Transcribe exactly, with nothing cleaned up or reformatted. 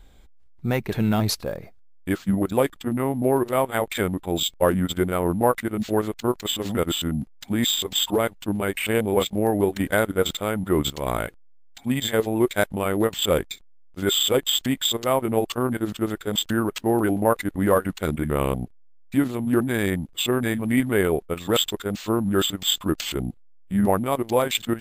Make it a nice day. If you would like to know more about how chemicals are used in our market and for the purpose of medicine, please subscribe to my channel as more will be added as time goes by. Please have a look at my website. This site speaks about an alternative to the conspiratorial market we are depending on. Give them your name, surname and email address to confirm your subscription. You are not obliged to